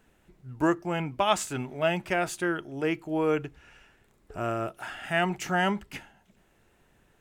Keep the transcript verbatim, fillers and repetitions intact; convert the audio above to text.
Brooklyn, Boston, Lancaster, Lakewood, uh, Hamtramck,